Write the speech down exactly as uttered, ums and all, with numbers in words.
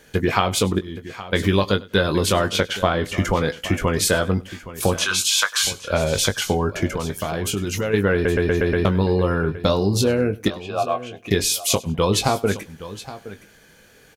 If you have somebody, like if you look at uh, Lazard six five, two twenty, two twenty-seven, Funchess six, uh, six four, two twenty-five. So there's very, very, very, very similar builds there. It gives you that option in case something does happen.